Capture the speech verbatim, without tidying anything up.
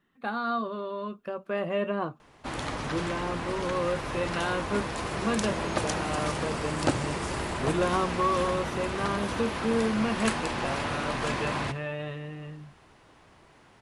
घटाओं का पहरा, गुलाबों से नाजुक महकता बदन है, गुलाबों से नाजुक महकता बदन है।